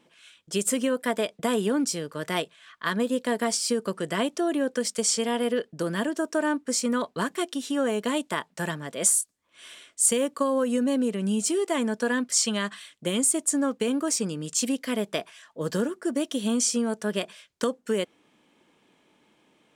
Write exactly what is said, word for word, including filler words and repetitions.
実業家でだいよんじゅうごだいアメリカ合衆国大統領として知られるドナルド・トランプ氏の若き日を描いたドラマです。成功を夢見るにじゅうだいのトランプ氏が伝説の弁護士に導かれて驚くべき変身を遂げトップへ